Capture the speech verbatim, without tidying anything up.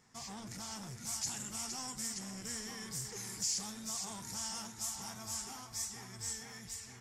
آخر کربلا میگیری انشالله آخر کربلا میگیری